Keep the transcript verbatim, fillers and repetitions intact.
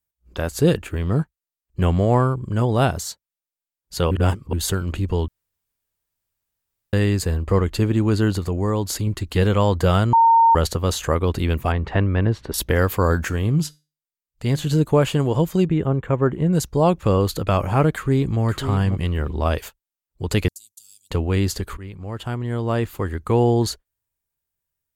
That's it, dreamer. No more, no less. So not certain people and productivity wizards of the world seem to get it all done. The rest of us struggle to even find ten minutes to spare for our dreams. The answer to the question will hopefully be uncovered in this blog post about how to create more time in your life. We'll take a deep dive into ways to create more time in your life for your goals,